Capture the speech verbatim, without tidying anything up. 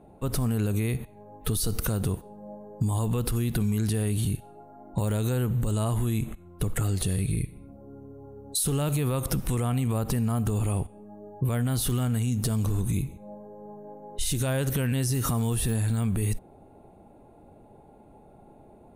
मोहब्बत होने लगे तो सदका दो, मोहब्बत हुई तो मिल जाएगी और अगर बला हुई तो टल जाएगी। सुलह के वक्त पुरानी बातें ना दोहराओ, वरना सुलह नहीं जंग होगी। शिकायत करने से खामोश रहना बेहतर।